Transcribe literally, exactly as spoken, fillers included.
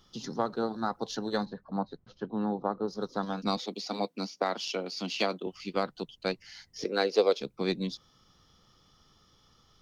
zwrócić uwagę na potrzebujących pomocy. Szczególną uwagę zwracamy na osoby samotne, starsze, sąsiadów i warto tutaj sygnalizować odpowiednim